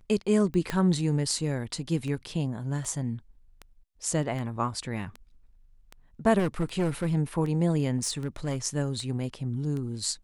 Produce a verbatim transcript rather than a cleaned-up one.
"It ill becomes you, monsieur, to give your king a lesson," said Anne of Austria. "Better procure for him forty millions to replace those you make him lose."